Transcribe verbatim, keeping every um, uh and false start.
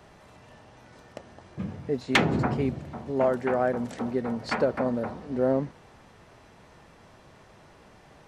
It's used to keep larger items from getting stuck on the drum.